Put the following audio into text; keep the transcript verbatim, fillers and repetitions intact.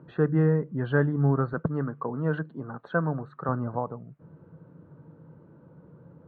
siebie, jeżeli mu rozepniemy kołnierzyk i natrzemy mu skronie wodą.